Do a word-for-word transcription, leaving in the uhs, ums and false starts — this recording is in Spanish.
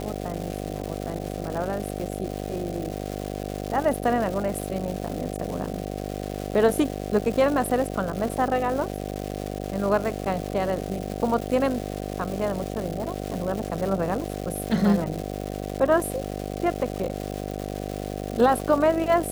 Botanísima, botanísima. La verdad es que sí. Eh, ha de estar en algún streaming también seguramente. Pero sí, lo que quieren hacer es con la mesa de regalos, en lugar de canjear el... Como tienen familia de mucho dinero, en lugar de cambiar los regalos, pues hagan. Pero sí, fíjate que las comedias